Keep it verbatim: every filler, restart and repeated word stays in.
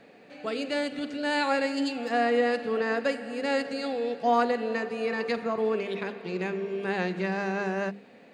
وإذا تتلى عليهم آياتنا بينات قال الذين كفروا للحق لما جاء